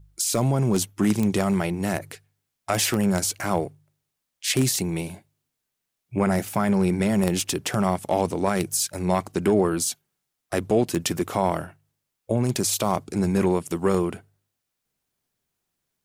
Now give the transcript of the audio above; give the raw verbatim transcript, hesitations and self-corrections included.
Someone was breathing down my neck, ushering us out, chasing me. When I finally managed to turn off all the lights and lock the doors, I bolted to the car, only to stop in the middle of the road.